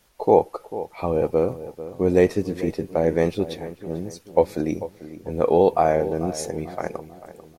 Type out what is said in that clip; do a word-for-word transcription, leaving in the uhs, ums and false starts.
Cork, however, were later defeated by eventual champions Offaly in the All-Ireland semi-final.